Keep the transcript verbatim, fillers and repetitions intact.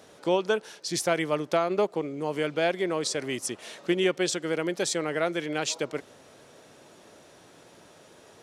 Golder si sta rivalutando con nuovi alberghi e nuovi servizi, quindi io penso che veramente sia una grande rinascita per